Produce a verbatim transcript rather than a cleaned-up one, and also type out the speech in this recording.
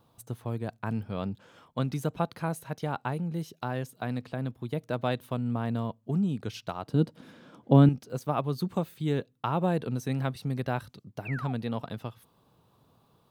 Folge anhören. Und dieser Podcast hat ja eigentlich als eine kleine Projektarbeit von meiner Uni gestartet. Und es war aber super viel Arbeit und deswegen habe ich mir gedacht, dann kann man den auch einfach